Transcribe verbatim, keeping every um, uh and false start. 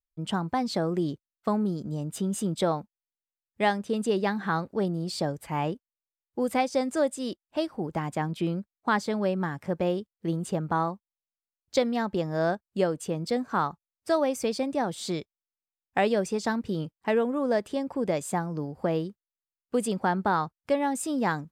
文创伴手礼，风靡年轻信众。让天界央行为你守财。五财神坐骑黑虎大将军化身为马克杯、零钱包，正庙匾额有钱真好作为随身吊饰，而有些商品还融入了天库的香炉灰，不仅环保，更让信仰